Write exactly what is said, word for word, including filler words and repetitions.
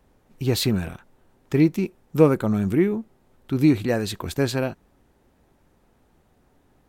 για σήμερα, Τρίτη, δώδεκα Νοεμβρίου του δύο χιλιάδες είκοσι τέσσερα.